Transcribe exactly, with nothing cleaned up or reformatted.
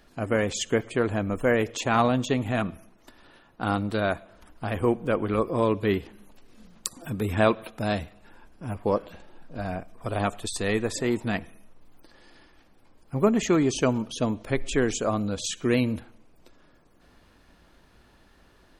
a very scriptural hymn, a very challenging hymn. And uh, I hope that we'll all be be helped by uh, what uh, what I have to say this evening. I'm going to show you some, some pictures on the screen.